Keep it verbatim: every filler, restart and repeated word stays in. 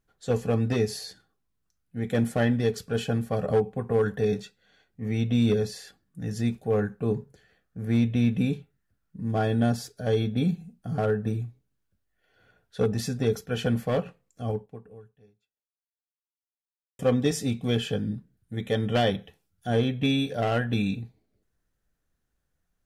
So from this, we can find the expression for output voltage V D S is equal to V D D minus I D R D. So this is the expression for output voltage. From this equation, we can write I D R D